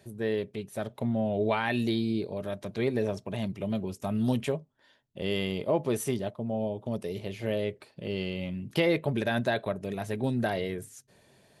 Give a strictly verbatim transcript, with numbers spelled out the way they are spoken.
de Pixar como Wall-E o Ratatouille, esas por ejemplo me gustan mucho. Eh, oh, pues sí, ya como, como te dije, Shrek, eh, que completamente de acuerdo. La segunda es